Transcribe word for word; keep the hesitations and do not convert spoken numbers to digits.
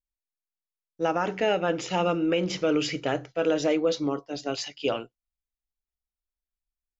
La barca avançava amb menys velocitat per les aigües mortes del sequiol.